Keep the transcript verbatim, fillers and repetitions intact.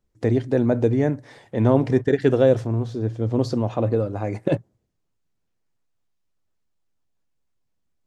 التاريخ ده الماده دي، ان هو ممكن التاريخ يتغير في نص في في نص المرحله كده ولا حاجه.